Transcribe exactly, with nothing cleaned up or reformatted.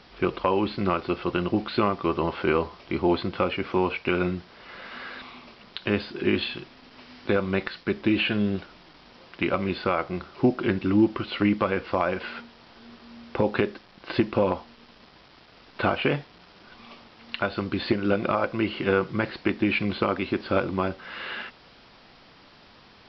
für draußen, also für den Rucksack oder für die Hosentasche vorstellen. Es ist der Maxpedition, die Amis sagen, Hook and Loop three by five Pocket Zipper Tasche. Also ein bisschen langatmig, äh, Maxpedition sage ich jetzt halt mal.